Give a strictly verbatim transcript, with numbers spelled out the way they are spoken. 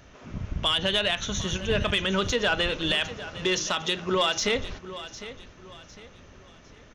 পাঁচ হাজার একশো ছেষট্টি টাকা পেমেন্ট হচ্ছে যাদের ল্যাব বেস সাবজেক্টগুলো আছে।